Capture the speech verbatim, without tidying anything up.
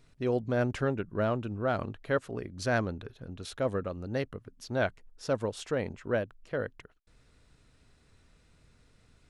The old man turned it round and round, carefully examined it, and discovered on the nape of its neck several strange red characters.